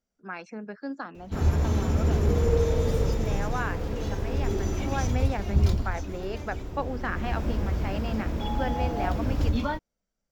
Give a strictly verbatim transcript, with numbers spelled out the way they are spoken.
หมายเชิญไปขึ้นศาลในฐานะพยานว่าแบบจริงๆแล้วอะเคนน่ะไม่ได้อยากจะช่วยไม่ได้อยากจะอยู่ฝ่ายเบรกแบบก็อุตส่าห์ให้เอาเพลงมาใช้ในหนังที่เพื่อนเล่นแล้วก็ไม่เก็บ 이번